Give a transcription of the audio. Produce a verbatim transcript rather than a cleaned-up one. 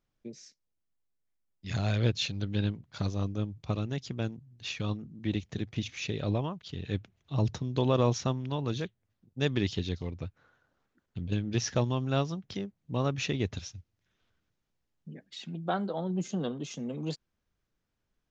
Biz. Ya evet, şimdi benim kazandığım para ne ki, ben şu an biriktirip hiçbir şey alamam ki. E, altın dolar alsam ne olacak? Ne birikecek orada? Benim risk almam lazım ki bana bir şey getirsin. Ya şimdi ben de onu düşündüm, düşündüm.